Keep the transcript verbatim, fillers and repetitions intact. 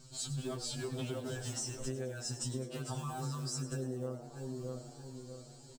Bien sûr, c'était il y a quatre ans, cette année-là.